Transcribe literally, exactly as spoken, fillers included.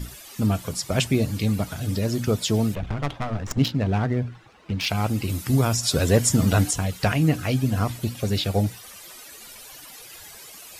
Nochmal kurz Beispiel, in, dem, in der Situation, der Fahrradfahrer ist nicht in der Lage, den Schaden, den du hast, zu ersetzen und dann zahlt deine eigene Haftpflichtversicherung